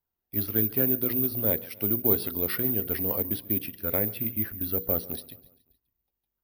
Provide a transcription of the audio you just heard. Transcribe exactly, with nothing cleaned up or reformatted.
Израильтяне должны знать, что любое соглашение должно обеспечить гарантии их безопасности.